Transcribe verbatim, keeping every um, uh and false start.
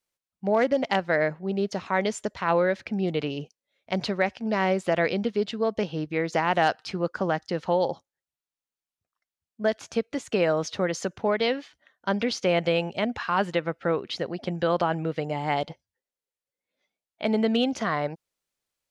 More than ever, we need to harness the power of community and to recognize that our individual behaviors add up to a collective whole. Let's tip the scales toward a supportive, understanding, and positive approach that we can build on moving ahead. And in the meantime,